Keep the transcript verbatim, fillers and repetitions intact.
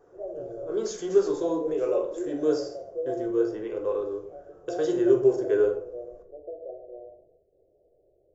I mean streamers also make a lot streamers YouTubers they make a lot also especially they do both together